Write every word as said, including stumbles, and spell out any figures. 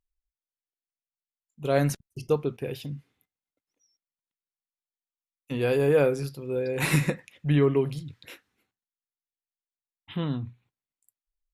dreiundzwanzig Doppelpärchen. Ja, ja, ja, siehst du, äh, Biologie. Hm.